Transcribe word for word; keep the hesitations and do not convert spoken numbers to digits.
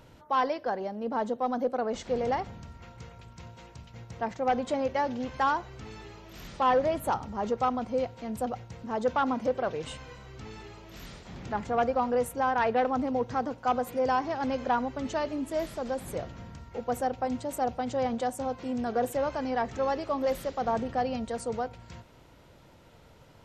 पालेकर यांनी भाजपमध्ये प्रवेश केलेला आहे। राष्ट्रवादीच्या नेत्या गीता पाळरेचा भाजपमध्ये यांचा भाजपमध्ये प्रवेश। राष्ट्रवादी काँग्रेसला रायगडमध्ये मोठा धक्का बसलेला आहे। अनेक ग्रामपंचायतींचे सदस्य, उपसरपंच, सरपंच यांच्यासह तीन नगरसेवक आणि राष्ट्रवादी काँग्रेसचे पदाधिकारी यांच्यासोबत